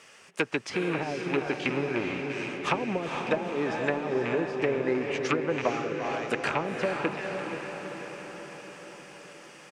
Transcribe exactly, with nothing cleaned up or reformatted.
that the team has with the community, how much that is now in this day and age driven by the content that